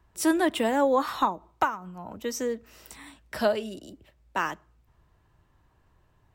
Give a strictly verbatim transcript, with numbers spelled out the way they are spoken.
真的觉得我好棒哦，就是可以把